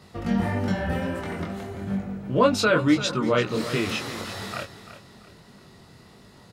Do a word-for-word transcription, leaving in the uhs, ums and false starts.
Once I reach the right location,